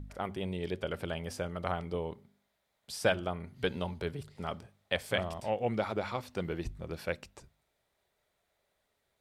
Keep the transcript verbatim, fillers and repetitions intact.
antingen nyligt eller för länge sedan, men det har ändå sällan be- någon bevittnad effekt. Ja, och om det hade haft en bevittnad effekt